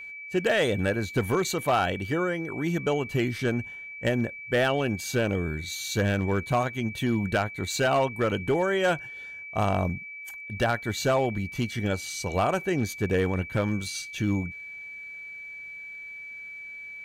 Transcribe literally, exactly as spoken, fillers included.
today, and that is Diversified Hearing Rehabilitation and Balance Centers. And we're talking to Doctor Sal Gradadoria. Um, Doctor Sal will be teaching us a lot of things today when it comes to